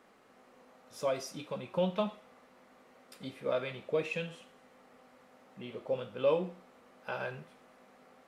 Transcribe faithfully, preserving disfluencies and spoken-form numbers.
size icon ikonta. If you have any questions, leave a comment below, and